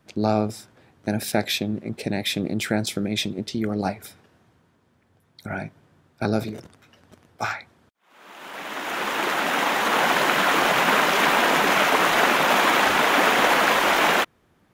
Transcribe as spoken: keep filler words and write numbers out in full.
love and affection and connection and transformation into your life. All right? I love you. Bye.